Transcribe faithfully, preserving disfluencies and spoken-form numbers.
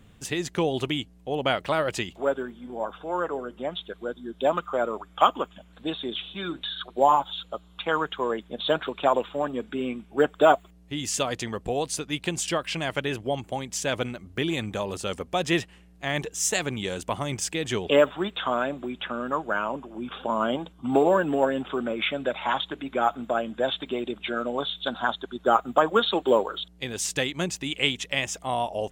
It's his call to be all about clarity. Whether you are for it or against it, whether you're Democrat or Republican, this is huge swaths of territory in Central California being ripped up. He's citing reports that the construction effort is one point seven billion dollars over budget and seven years behind schedule. Every time we turn around, we find more and more information that has to be gotten by investigative journalists and has to be gotten by whistleblowers. In a statement, the H S R